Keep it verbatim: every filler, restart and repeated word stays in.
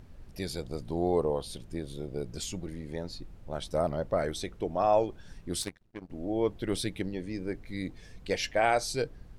certeza da dor ou a certeza da, da sobrevivência, lá está, não é? Pá, eu sei que estou mal, eu sei que dependo do outro, eu sei que a minha vida que, que é escassa,